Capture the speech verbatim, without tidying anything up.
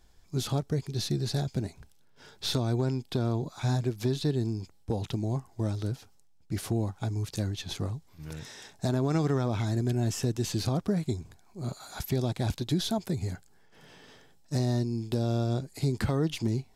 It was heartbreaking to see this happening. So I went, uh, I had a visit in Baltimore, where I live, before I moved to Eretz Yisrael. Right. And I went over to Rabbi Heinemann and I said, this is heartbreaking. Uh, I feel like I have to do something here. And uh, he encouraged me